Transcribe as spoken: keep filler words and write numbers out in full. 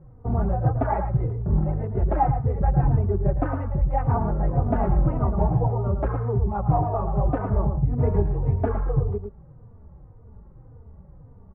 I'm one of the crack shit. And if you test it, I got niggas that turn into your house and take a mess. We don't want all those screws, my popo goes through. You niggas should be